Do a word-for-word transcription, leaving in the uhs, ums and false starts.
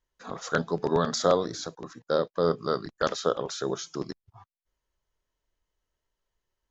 El francoprovençal i s'aprofità per dedicar-se al seu estudi.